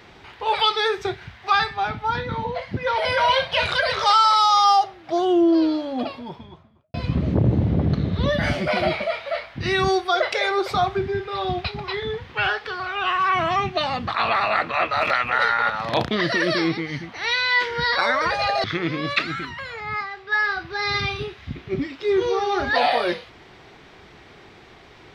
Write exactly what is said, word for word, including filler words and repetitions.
Oh, Vanessa! Vai, vai, vai! Oh, miauw, miauw! Ik ga niet gaan! Boe! Eeuw, vai quero saber de novo! Papai! Que foi, papai?